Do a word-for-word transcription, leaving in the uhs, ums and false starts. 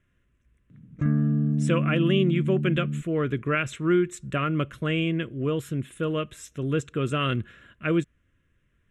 So, Eileen, you've opened up for the Grassroots, Don McLean, Wilson Phillips, the list goes on. I was